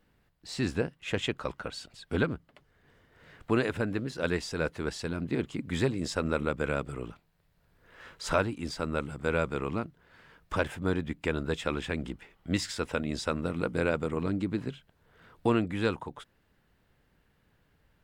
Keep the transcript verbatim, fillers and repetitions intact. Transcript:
siz de şaşı kalkarsınız. Öyle mi? Bunu Efendimiz Aleyhisselatü Vesselam diyor ki, güzel insanlarla beraber olan, salih insanlarla beraber olan, parfümeri dükkanında çalışan gibi, misk satan insanlarla beraber olan gibidir. Onun güzel kokusu